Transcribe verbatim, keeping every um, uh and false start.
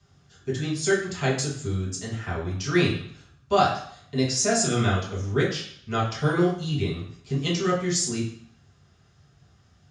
between certain types of foods and how we dream, but an excessive amount of rich, nocturnal eating can interrupt your sleep